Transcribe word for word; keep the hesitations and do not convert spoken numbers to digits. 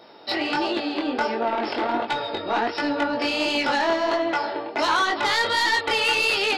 Srinivas Vasudev Vasava